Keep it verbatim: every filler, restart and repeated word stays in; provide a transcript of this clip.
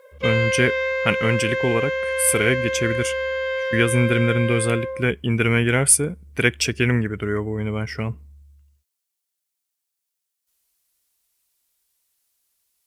önce hani öncelik olarak sıraya geçebilir. Şu yaz indirimlerinde özellikle indirime girerse direkt çekelim gibi duruyor bu oyunu ben şu an.